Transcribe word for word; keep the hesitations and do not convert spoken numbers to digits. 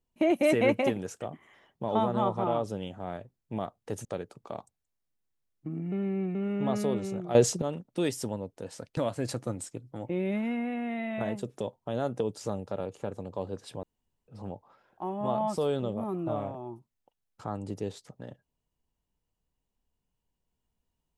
へ捨てるっていうんへへ。ですか。まあ、おはあ金を払ははあ。わずに、はい。まあ、手伝ったりとか。うーまあ、そうですね。あん。れ、なん、どういう質問だったでしたっけ？忘れちゃったんですけれども。えはい、ちょっえ。と、はい、なんてお父さんから聞かれたのか忘れてしまった。その、まあ、ああ、そういうのが、そうなんはい、だ。感じでしたね。